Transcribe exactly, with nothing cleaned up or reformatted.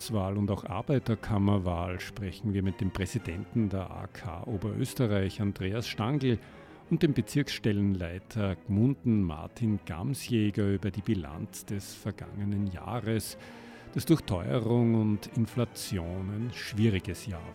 Wahl und auch Arbeiterkammerwahl sprechen wir mit dem Präsidenten der A K Oberösterreich, Andreas Stangl, und dem Bezirksstellenleiter Gmunden, Martin Gamsjäger, über die Bilanz des vergangenen Jahres, das durch Teuerung und Inflation ein schwieriges Jahr